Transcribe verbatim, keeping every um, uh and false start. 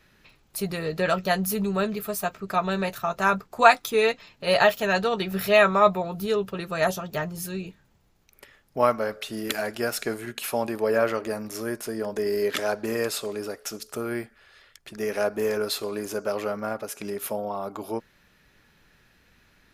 de, de l'organiser nous-mêmes. Des fois, ça peut quand même être rentable. Quoique, euh, Air Canada ont des vraiment bons deals pour les voyages organisés. Ouais, ben, puis I guess que vu qu'ils font des voyages organisés, tu sais, ils ont des rabais sur les activités, puis des rabais là, sur les hébergements parce qu'ils les font en groupe.